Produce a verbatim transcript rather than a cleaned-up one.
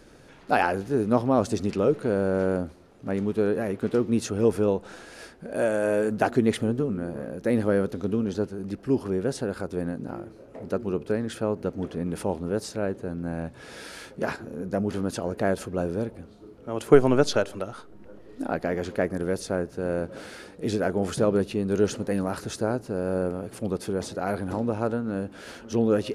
Nou ja, het, nogmaals, het is niet leuk. Uh, maar je, moet er, ja, je kunt er ook niet zo heel veel... Uh, daar kun je niks meer aan doen. Uh, het enige wat je wat kan doen is dat die ploeg weer wedstrijden gaat winnen. Nou, dat moet op het trainingsveld, dat moet in de volgende wedstrijd. En uh, ja, daar moeten we met z'n allen keihard voor blijven werken. Nou, wat vond je van de wedstrijd vandaag? Nou, kijk, als je kijkt naar de wedstrijd uh, is het eigenlijk onvoorstelbaar dat je in de rust met één nul achter staat. Uh, ik vond dat we de wedstrijd aardig in handen hadden. Uh, zonder dat je